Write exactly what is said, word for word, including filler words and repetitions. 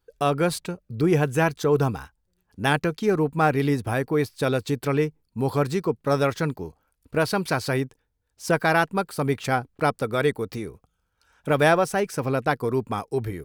August दुई हजार चौधमा नाटकीय रूपमा रिलिज भएको यस चलचित्रले मुखर्जीको प्रदर्शनको प्रशंसासहित सकारात्मक समीक्षा प्राप्त गरेको थियो र व्यावसायिक सफलताको रूपमा उभियो।